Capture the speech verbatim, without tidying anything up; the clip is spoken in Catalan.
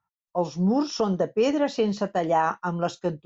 Els murs són de pedra sense tallar amb les cantonades